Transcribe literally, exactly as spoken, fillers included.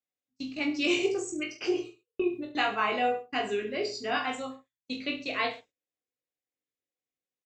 Die kennt jedes Mitglied mittlerweile persönlich, ne? Also, die kriegt die einfach